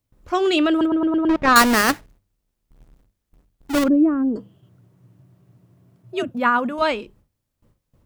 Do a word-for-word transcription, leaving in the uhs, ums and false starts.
พรุ่งนี้มันวันการนะรู้หรือยังหยุดยาวด้วย